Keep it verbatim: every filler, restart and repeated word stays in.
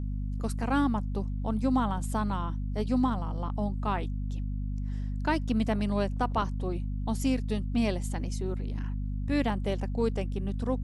koska Raamattu on Jumalan sanaa ja Jumalalla on kaikki. Kaikki, mitä minulle tapahtui, on siirtynyt mielessäni syrjään. Pyydän teiltä kuitenkin nyt